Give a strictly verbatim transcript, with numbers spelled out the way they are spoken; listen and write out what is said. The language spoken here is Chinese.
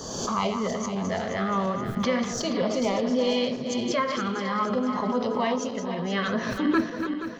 孩子什么的，然后就最主要是聊一些家常的，然后跟婆婆的关系怎么怎么样的。